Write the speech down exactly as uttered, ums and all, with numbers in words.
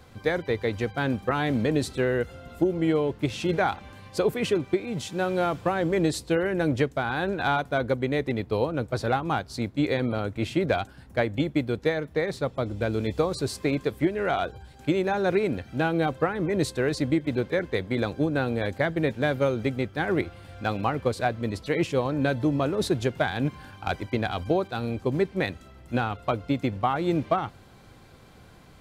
Duterte kay Japan Prime Minister Fumio Kishida. Sa official page ng uh, Prime Minister ng Japan at uh, gabinete nito, nagpasalamat si P M Kishida kay B P Duterte sa pagdalo nito sa state funeral. Kinilala rin ng uh, Prime Minister si B P Duterte bilang unang uh, cabinet-level dignitary ng Marcos administration na dumalo sa Japan at ipinaabot ang commitment na pagtitibayin pa